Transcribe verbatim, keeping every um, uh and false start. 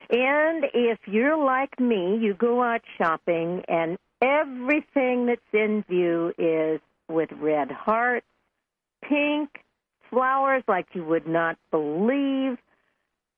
And if you're like me, you go out shopping, and everything that's in view is with red hearts, pink, flowers like you would not believe,